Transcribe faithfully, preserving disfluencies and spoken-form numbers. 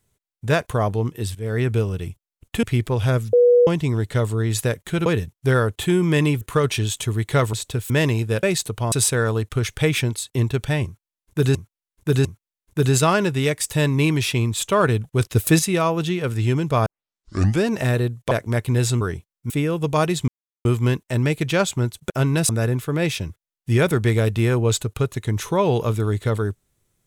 That problem is variability. Two people have disappointing recoveries that could avoid it. There are too many approaches to recovery to many that based upon necessarily push patients into pain. The, de- the, de- the design of the X ten knee machine started with the physiology of the human body and then added back mechanism. Feel the body's movement and make adjustments unnecessary on that information. The other big idea was to put the control of the recovery